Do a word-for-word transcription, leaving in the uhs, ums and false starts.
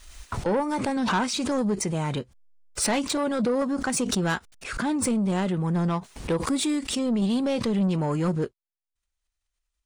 大型のハーシ動物である。最長の頭部化石は不完全であるものの ろくじゅうきゅうミリメートル にも及ぶ。